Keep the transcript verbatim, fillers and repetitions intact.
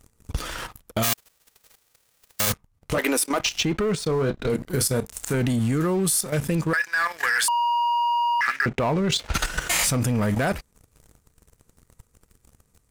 Uh, plugin is much cheaper, so it uh, is at thirty euros, I think, right now, whereas one hundred dollars, something like that.